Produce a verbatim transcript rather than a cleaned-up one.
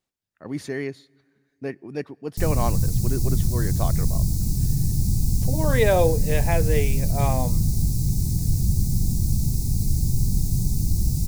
Are we serious? Nick, Nick, what's going on with this? What is, what is Florio talking about? Florio has a um,